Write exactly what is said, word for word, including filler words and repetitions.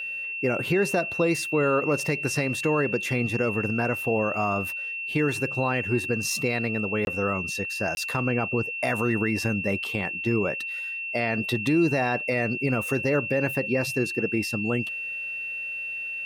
you know, here's that place where let's take the same story, but change it over to the metaphor of here's the client who's been standing in the way of their own success, coming up with every reason they can't do it. And to do that, and, you know, for their benefit, yes, there's going to be some link